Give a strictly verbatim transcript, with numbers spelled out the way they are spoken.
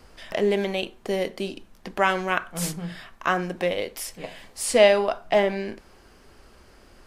eliminate the, the, the brown rats mm-hmm. and the birds. Yeah. So um,